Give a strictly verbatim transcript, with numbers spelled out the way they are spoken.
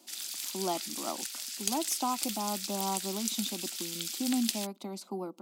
Let broke. Let's talk about the relationship between two main characters who were